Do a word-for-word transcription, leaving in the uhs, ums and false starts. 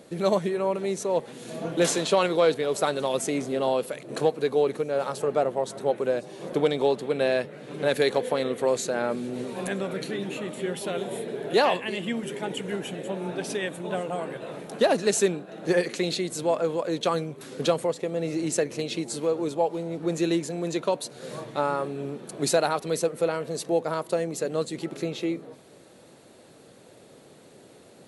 You know, you know what I mean? So, listen, Sean Maguire's been outstanding all season. You know, if he can come up with a goal, he couldn't have asked for a better person to come up with a, the winning goal to win a, an F A Cup final for us. Um, and another clean sheet for yourself. Yeah. And, and a huge contribution from the save from Daryl Horgan. Yeah, listen, clean sheets is what, what John when John first came in, he, he said clean sheets is what, was what win, wins your leagues and wins your cups. Um, we said at half time, myself and Phil Arrington spoke at half time. He said, "Nuts, you keep a clean sheet."